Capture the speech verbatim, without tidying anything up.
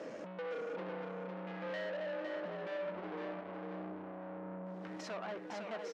So I, I have